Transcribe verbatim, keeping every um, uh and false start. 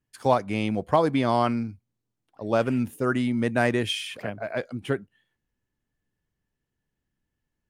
o'clock game. We'll probably be on eleven thirty, midnight-ish. Okay. I, I, I'm trying.